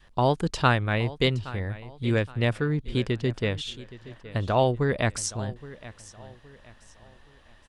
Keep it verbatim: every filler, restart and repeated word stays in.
All the time I have been here, you have never repeated a dish, and all were excellent.